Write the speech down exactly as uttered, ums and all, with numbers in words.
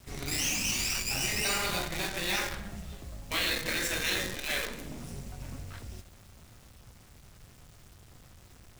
Así estamos al final ya. Hoy el trece de enero.